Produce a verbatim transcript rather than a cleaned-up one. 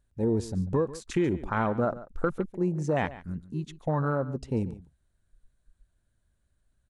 There was some books, too, piled up perfectly exact on each corner of the table.